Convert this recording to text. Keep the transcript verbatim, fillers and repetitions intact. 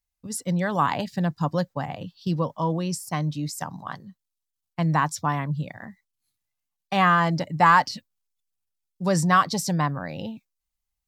in your life in a public way, he will always send you someone. And that's why I'm here. And that was not just a memory.